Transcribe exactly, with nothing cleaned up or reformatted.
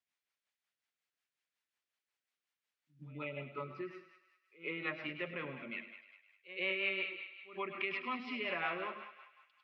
Bueno, entonces, eh, la siguiente pregunta, mira. Eh, ¿por qué es considerado